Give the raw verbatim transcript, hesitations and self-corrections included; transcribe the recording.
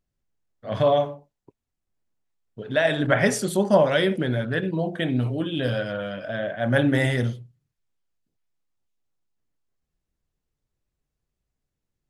اه. لا، اللي بحس صوتها قريب من اديل ممكن نقول آه، آه، امال ماهر.